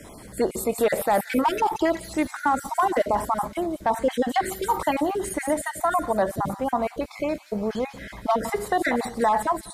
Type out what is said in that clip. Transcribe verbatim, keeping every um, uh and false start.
C'est que ça demande que tu prends soin de ta santé, parce que je veux dire, si on s'entraîner, c'est nécessaire pour notre santé, on a été créé pour bouger. Donc, si tu fais de la musculation, tu